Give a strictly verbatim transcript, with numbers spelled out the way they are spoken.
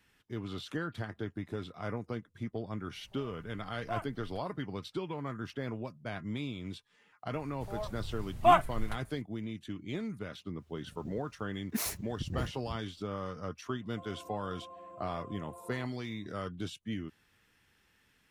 It was a scare tactic because I don't think people understood. And I, I think there's a lot of people that still don't understand what that means. I don't know if it's necessarily defunding. I think we need to invest in the police for more training, more specialized uh, uh, treatment as far as, uh, you know, family uh, dispute.